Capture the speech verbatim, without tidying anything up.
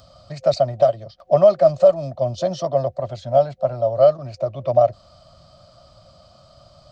sanitarios, o no alcanzar un consenso con los profesionales para elaborar un estatuto marco.